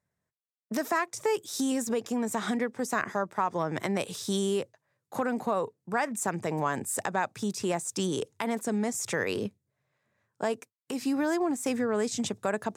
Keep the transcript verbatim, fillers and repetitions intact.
The fact that he is making this one hundred percent her problem and that he, quote unquote, read something once about P T S D and it's a mystery. Like, if you really want to save your relationship, go to couple